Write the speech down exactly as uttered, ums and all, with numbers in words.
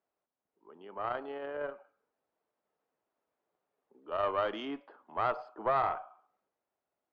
Внимание! Говорит Москва.